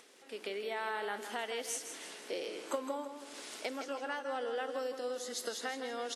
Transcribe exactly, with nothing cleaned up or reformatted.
que quería lanzar es eh, cómo hemos logrado a lo largo de todos estos años